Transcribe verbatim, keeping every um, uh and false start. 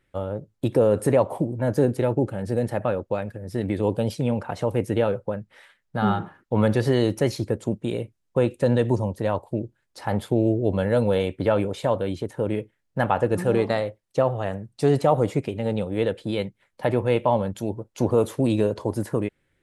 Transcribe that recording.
呃一个资料库，那这个资料库可能是跟财报有关，可能是比如说跟信用卡消费资料有关。那我们就是这几个组别会针对不同资料库产出我们认为比较有效的一些策略，那把这个策略再交还、哦、就是交回去给那个纽约的 P M， 他就会帮我们组组合出一个投资策略。